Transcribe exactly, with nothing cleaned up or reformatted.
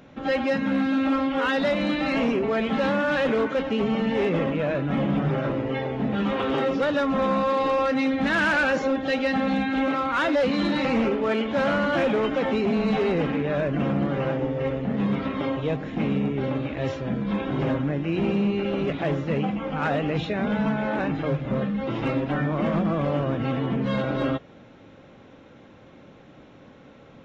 عليه والقالوا كثير يا نور ظلموني الناس وتجنوا عليه والقالوا كثير يا نور يكفيني أسى يا مليح الزي علشان حبك ظلموني الناس